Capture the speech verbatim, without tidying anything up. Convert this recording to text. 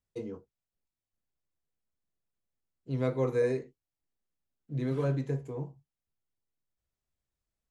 Pequeño. Y me acordé, dime cuál viste tú.